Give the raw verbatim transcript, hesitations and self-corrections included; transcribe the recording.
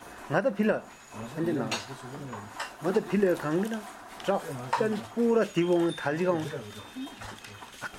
나도 필러 완전 나 뭐도 필러 강기나 쫙 짠 뿌라 디봉 달리가